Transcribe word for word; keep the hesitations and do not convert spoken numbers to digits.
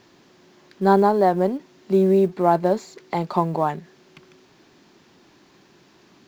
Nana Lemon Lee Wee Brothers and Khong Guan